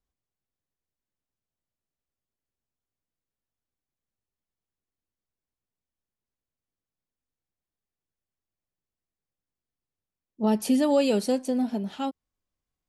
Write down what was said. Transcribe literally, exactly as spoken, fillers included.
哇，其实我有时候真的很好。